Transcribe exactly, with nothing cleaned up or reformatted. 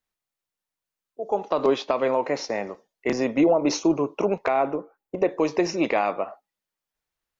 O computador estava enlouquecendo, exibia um absurdo truncado e depois desligava.